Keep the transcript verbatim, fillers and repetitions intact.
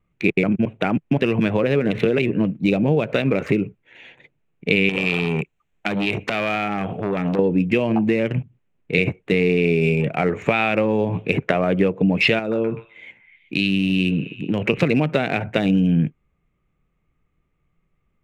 que éramos, estábamos entre los mejores de Venezuela y nos llegamos a jugar hasta en Brasil. Eh, Allí estaba jugando Beyonder, este, Alfaro, estaba yo como Shadow, y nosotros salimos hasta, hasta en,